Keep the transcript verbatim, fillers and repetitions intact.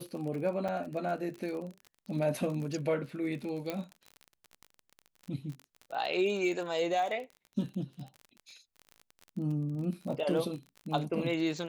तो मुर्गा बना बना देते हो, तो मैं तो मुझे बर्ड फ्लू ही तो होगा। भाई ये तो मजेदार है। हुँ, अब तुम चलो, सुन अब हुँ, तुम तुमने ये सुन